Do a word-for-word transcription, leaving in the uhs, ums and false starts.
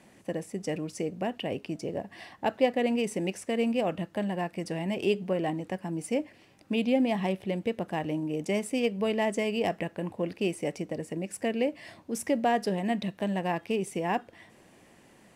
तरह से ज़रूर से एक बार ट्राई कीजिएगा। अब क्या करेंगे, इसे मिक्स करेंगे और ढक्कन लगा के जो है ना एक बॉयल आने तक हम इसे मीडियम या हाई फ्लेम पे पका लेंगे। जैसे एक बॉयल आ जाएगी आप ढक्कन खोल के इसे अच्छी तरह से मिक्स कर ले। उसके बाद जो है ना ढक्कन लगा के इसे आप